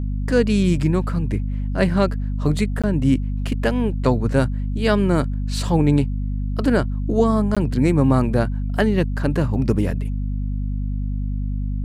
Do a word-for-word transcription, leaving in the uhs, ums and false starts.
ꯀꯔꯤꯒꯤꯅꯣ ꯈꯪꯗꯦ, ꯑꯩꯍꯥꯛ ꯍꯧꯖꯤꯛꯀꯥꯟꯗꯤ ꯈꯤꯇꯪ ꯇꯧꯕꯗ ꯌꯥꯝꯅ ꯁꯥꯎꯅꯤꯡꯉꯤ ꯑꯗꯨꯅ ꯋꯥ ꯉꯥꯡꯗ꯭ꯔꯤꯉꯩ ꯃꯃꯥꯡꯗ ꯑꯅꯤꯔꯛ ꯈꯟꯊꯍꯧꯗꯕ ꯌꯥꯗꯦ꯫